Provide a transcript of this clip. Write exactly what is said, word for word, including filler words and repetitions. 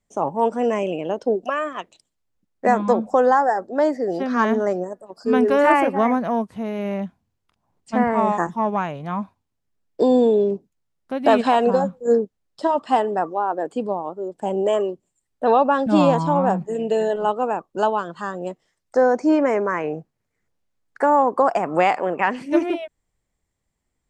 สองห้องข้างในอะไรเงี้ยแล้วถูกมากแบเนาะบตกคนละแบบไม่ถึงใช่ไหมพันอะไรเงี้ยต่อคืมันก็นใช่รู้สึกใช่ว่ามันโอเคมัใช่นพอค่ะพอไหวเนาะอืมก็ดีแต่แผนนะคะก็คือชอบแผนแบบว่าแบบที่บอกคือแผนแน่นแต่ว่าบางอ๋อที่อะชอบแบบเดินเดินแล้วก็แบบระหว่างทางเนี้ยเจอที่ใหม่ๆก็ก็แอบแวะเหมือนกัน ก็มี